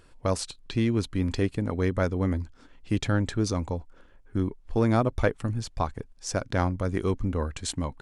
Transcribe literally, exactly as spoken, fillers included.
Whilst tea was being taken away by the women, he turned to his uncle, who, pulling out a pipe from his pocket, sat down by the open door to smoke.